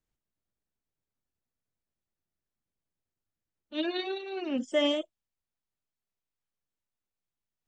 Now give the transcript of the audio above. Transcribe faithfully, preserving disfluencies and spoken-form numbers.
Hum, sei.